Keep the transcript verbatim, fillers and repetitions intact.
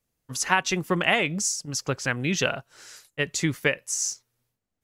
hatching from eggs, misclicks Amnesia. It too fits.